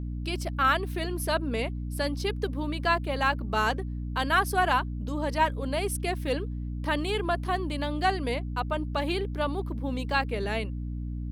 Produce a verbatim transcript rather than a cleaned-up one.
किछु आन फिल्मसबमे संक्षिप्त भूमिका कयलाक बाद अनास्वरा दू हजार उन्नैस के फिल्म 'थन्नीर मथन दिनंगल'मे अपन पहिल प्रमुख भूमिका कयलनि।